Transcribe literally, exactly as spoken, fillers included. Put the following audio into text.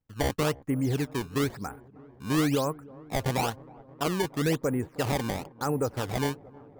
जब तिमीहरूको देशमा न्युयोर्क अथवा अन्य कुनै पनि शहरमा आउँदछ भने